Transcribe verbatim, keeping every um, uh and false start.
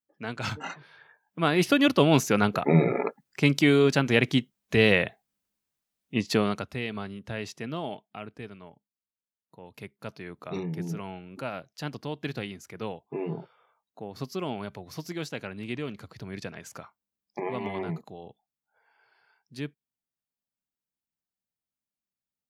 なんかまあ人によると思うんですよ。なんか、うん、研究ちゃんとやりきって一応なんかテーマに対してのある程度のこう結果というか、うん、結論がちゃんと通ってる人はいいんですけど、うん、こう卒論をやっぱ卒業したいから逃げるように書く人もいるじゃないですか。は、うん、もうなんかこうじゅっ